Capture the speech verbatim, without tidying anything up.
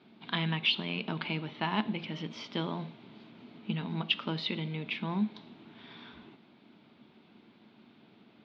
I'm actually okay with that because it's still, you know, much closer to neutral.